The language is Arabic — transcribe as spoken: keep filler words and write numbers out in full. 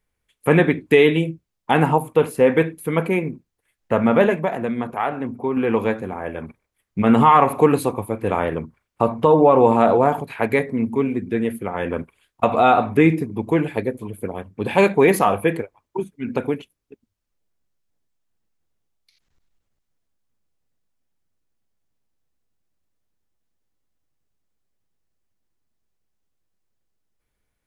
فانا بالتالي انا هفضل ثابت في مكاني. طب ما بالك بقى لما اتعلم كل لغات العالم؟ ما انا هعرف كل ثقافات العالم، هتطور وه... وهاخد حاجات من كل الدنيا في العالم، ابقى ابديتد بكل الحاجات اللي في العالم. ودي حاجه كويسه على فكره، جزء من تكوين.